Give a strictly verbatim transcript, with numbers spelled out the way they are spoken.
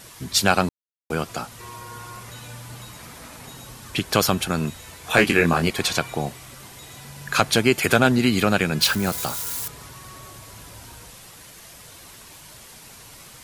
지나간 보였다. 빅터 삼촌은 활기를 많이 되찾았고 갑자기 대단한 일이 일어나려는 참이었다.